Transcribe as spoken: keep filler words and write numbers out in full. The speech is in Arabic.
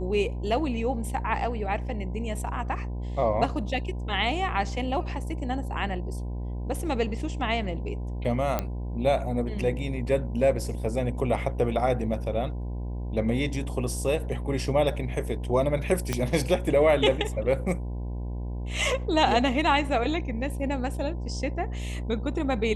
ولو اليوم ساقعة قوي وعارفة ان الدنيا ساقعة تحت، اه باخد جاكيت معايا عشان لو حسيت ان انا سقعانة البسه، بس ما بلبسوش معايا من البيت. كمان لا، انا امم. بتلاقيني جد لابس الخزانة كلها. حتى بالعادة مثلا لما يجي يدخل الصيف بيحكوا لي شو مالك انحفت، وانا ما انحفتش انا جلعت الاواعي اللي لابسها بس. لا، انا هنا عايزه اقول لك الناس هنا مثلا في الشتاء من كتر ما